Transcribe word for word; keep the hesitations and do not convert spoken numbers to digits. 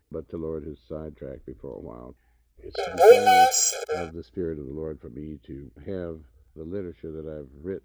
but the Lord has sidetracked me for a while. It's the desire of the Spirit of the Lord for me to have the literature that I've written